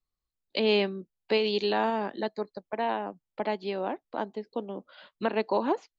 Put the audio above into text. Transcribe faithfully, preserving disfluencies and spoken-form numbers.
em, pedir la, la torta para, para llevar antes cuando me recojas.